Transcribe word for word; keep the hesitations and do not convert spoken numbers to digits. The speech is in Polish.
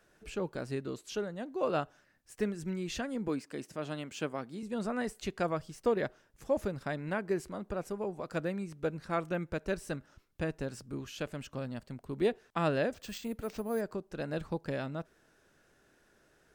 przy okazji do strzelenia gola. Z tym zmniejszaniem boiska i stwarzaniem przewagi związana jest ciekawa historia. W Hoffenheim Nagelsmann pracował w akademii z Bernhardem Petersem. Peters był szefem szkolenia w tym klubie, ale wcześniej pracował jako trener hokeja na